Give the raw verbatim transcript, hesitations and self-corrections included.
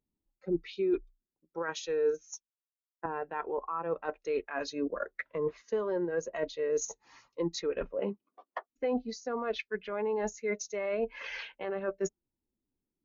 compute brushes uh, that will auto-update as you work and fill in those edges intuitively. Thank you so much for joining us here today, and I hope this